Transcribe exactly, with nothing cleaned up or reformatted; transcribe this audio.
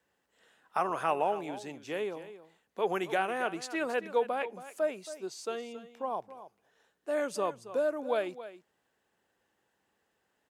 I don't know how long he was in jail, but when he got out, he still had to go back and face the same problem. There's a better way.